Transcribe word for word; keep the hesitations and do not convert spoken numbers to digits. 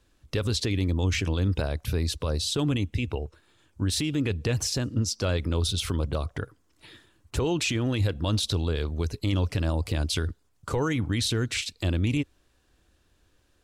Devastating emotional impact faced by so many people receiving a death sentence diagnosis from a doctor. Told she only had months to live with anal canal cancer, Corey researched and immediately